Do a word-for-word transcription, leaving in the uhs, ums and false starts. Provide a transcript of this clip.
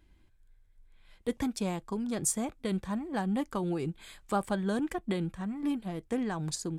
Đức Thánh Cha cũng nhận xét đền thánh là nơi cầu nguyện và phần lớn các đền thánh liên hệ tới lòng sùng